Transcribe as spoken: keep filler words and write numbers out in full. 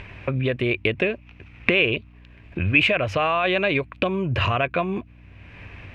भाव्यते यत् ते विषरसायनयुक्तं धारकम्